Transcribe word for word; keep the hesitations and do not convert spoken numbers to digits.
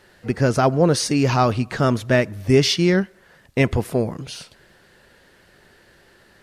because I want to see how he comes back this year and performs.